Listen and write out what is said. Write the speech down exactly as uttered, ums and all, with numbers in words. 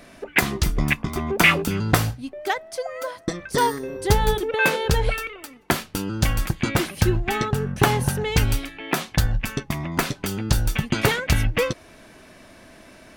You got to not talk dirty, baby, if you want to impress me.